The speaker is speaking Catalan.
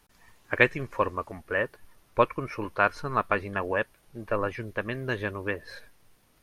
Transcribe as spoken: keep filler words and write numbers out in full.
Aquest informe complet pot consultar-se en la pàgina web de l'Ajuntament de Genovés.